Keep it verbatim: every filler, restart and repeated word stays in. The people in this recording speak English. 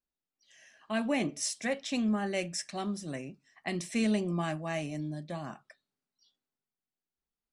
I went, stretching my legs clumsily and feeling my way in the dark.